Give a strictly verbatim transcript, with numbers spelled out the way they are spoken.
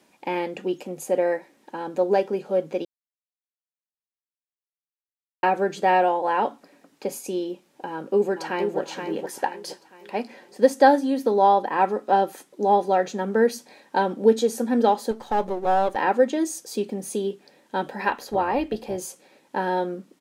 and we consider um, the likelihood that he average that all out to see um, over time uh, over what time, should we expect. Okay, so this does use the law of aver- of law of large numbers, um, which is sometimes also called the law of averages. So you can see um, perhaps why, because um,